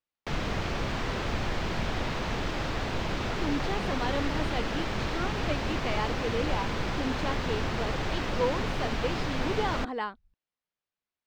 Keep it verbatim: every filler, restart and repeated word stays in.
तुमच्या समारंभासाठी छानपैकी तयार केलेल्या तुमच्या केकवर एक गोड संदेश लिहू द्या आम्हाला.